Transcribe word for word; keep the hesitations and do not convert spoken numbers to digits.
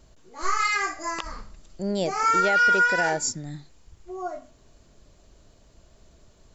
нет я прекрасна